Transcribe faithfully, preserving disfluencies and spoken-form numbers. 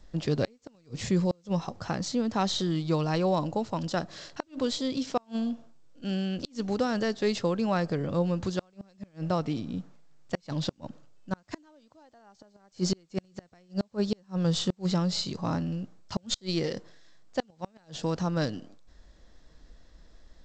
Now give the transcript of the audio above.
觉得这么有趣或者这么好看，是因为它是有来有往攻防战，它并不是一方嗯一直不断的在追求另外一个人，而我们不知道另外一个人到底在想什么。那看他们愉快打打杀杀，其实也建立在白银跟辉夜他们是互相喜欢，同时也在某方面来说，他们